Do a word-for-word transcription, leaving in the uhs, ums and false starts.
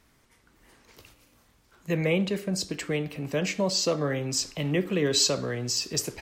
The main difference between conventional submarines and nuclear submarines is the